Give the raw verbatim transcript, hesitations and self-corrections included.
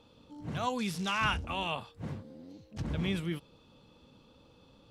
No, he's not. Oh. That means we've...